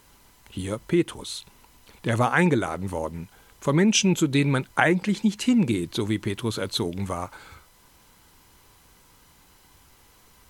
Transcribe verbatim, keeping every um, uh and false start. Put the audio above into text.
Hier Petrus. Der war eingeladen worden, von Menschen, zu denen man eigentlich nicht hingeht, so wie Petrus erzogen war.